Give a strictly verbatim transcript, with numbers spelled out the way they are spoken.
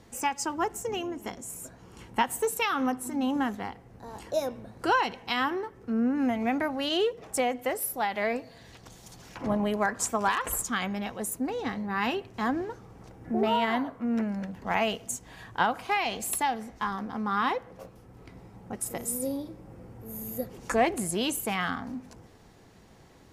Satchel, what's the name of this? That's the sound. What's the name of it? Uh, M. Good. M. Mm. And remember, we did this letter when we worked the last time, and it was man, right? M. Man. Mm. Right. Okay. So, um, Ahmad, what's this? Z. Z. Good Z sound.